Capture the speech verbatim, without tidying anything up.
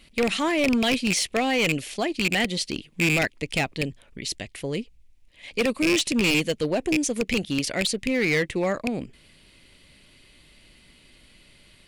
"Your high and mighty, spry and flighty majesty," remarked the captain respectfully, "it occurs to me that the weapons of the Pinkies are superior to our own."